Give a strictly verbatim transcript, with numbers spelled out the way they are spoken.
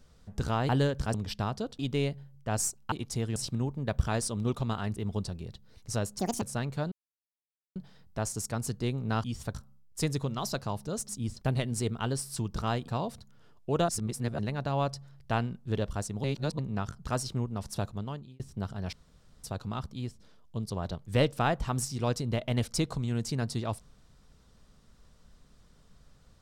drei, alle drei sind gestartet. Idee, dass Ethereum zwanzig Minuten der Preis um null Komma eins eben runtergeht. Das heißt, theoretisch hätte es sein können, dass das ganze Ding nach E T H zehn Sekunden ausverkauft ist. Dann hätten sie eben alles zu drei gekauft. Oder es ein bisschen länger dauert, dann wird der Preis eben runtergehen, nach dreißig Minuten auf zwei Komma neun E T H, nach einer zwei Komma acht E T H und so weiter. Weltweit haben sich die Leute in der N F T-Community natürlich auf